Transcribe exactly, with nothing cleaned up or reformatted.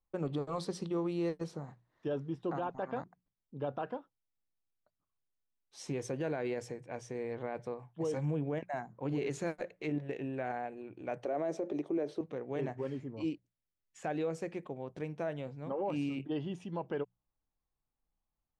Bueno, yo no sé si yo vi esa. ¿Te has visto Ah, Gattaca? ¿Gattaca? sí, esa ya la vi hace, hace rato. Esa es Pues, muy buena. Oye, pues esa, el- la, la trama de esa película es súper es buena. buenísimo. Y salió hace que como treinta años, ¿no? No, eso es Y viejísima, pero